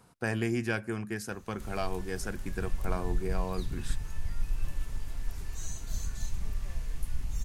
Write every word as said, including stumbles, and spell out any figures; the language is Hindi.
पहले ही जाके उनके सर पर खड़ा हो गया, सर की तरफ खड़ा हो गया और